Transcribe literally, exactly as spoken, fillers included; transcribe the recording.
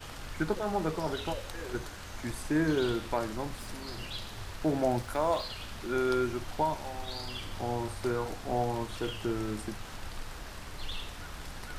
Je suis totalement d'accord avec toi. Euh, Tu sais, euh, par exemple, si- pour mon cas, euh, je crois en, en, ce- en cette, euh, cette